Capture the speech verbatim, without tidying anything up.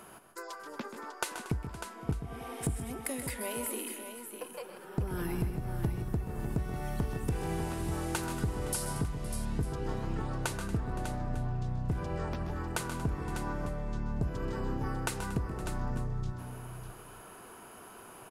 Frank go crazy. Why?